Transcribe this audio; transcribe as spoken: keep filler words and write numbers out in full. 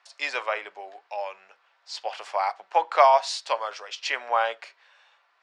is available on Spotify, Apple Podcasts, Tomo's Race Chinwag,